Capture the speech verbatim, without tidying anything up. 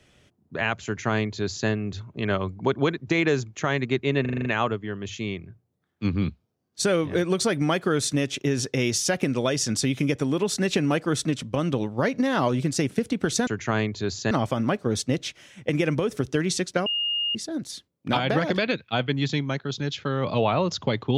apps are trying to send, you know, what, what data is trying to get in and out of your machine. Mm-hmm. So yeah. It looks like MicroSnitch is a second license. So you can get the Little Snitch and MicroSnitch bundle right now. You can save fifty percent are trying to send off on MicroSnitch and get them both for thirty-six dollars and fifty cents. Not I'd bad. recommend it. I've been using MicroSnitch for a while. It's quite cool.